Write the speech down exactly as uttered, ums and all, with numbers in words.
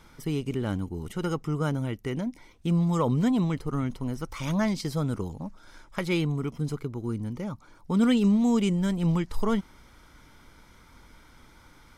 그래서 얘기를 나누고 초대가 불가능할 때는 인물 없는 인물 토론을 통해서 다양한 시선으로 화제의 인물을 분석해보고 있는데요. 오늘은 인물 있는 인물 토론.